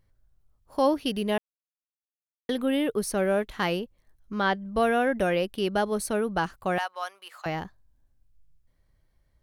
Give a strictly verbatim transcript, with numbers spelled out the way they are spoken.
সৌ সিদিনাৰ ওদালগুৰিৰ ওচৰৰ ঠাই মাতব্বৰৰ দৰে কেইবাবছৰো বাস কৰা বন বিষয়া